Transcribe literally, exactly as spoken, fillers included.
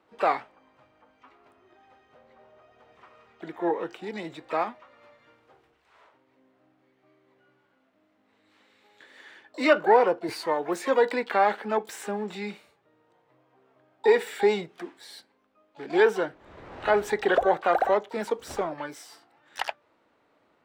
Tá. Clicou aqui em editar. E agora, pessoal, você vai clicar na opção de efeitos, beleza? Caso você queira cortar a foto, tem essa opção, mas